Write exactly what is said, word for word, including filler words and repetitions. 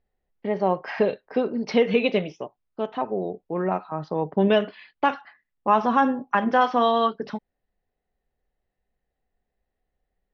그래서 그 그 제 되게 재밌어. 그거 타고 올라가서 보면 딱 와서 한 앉아서 그 정